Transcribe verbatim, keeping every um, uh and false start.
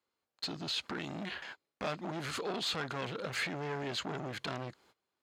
to the spring. But we've also got a few areas where we've done